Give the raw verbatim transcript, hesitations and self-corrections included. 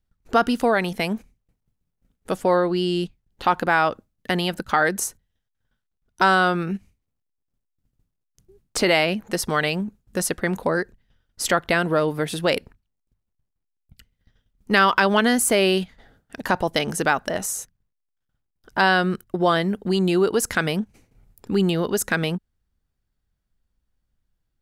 But before anything, before we talk about any of the cards, um, today, this morning, the Supreme Court struck down Roe versus Wade. Now, I want to say a couple things about this. Um, one, we knew it was coming. We knew it was coming.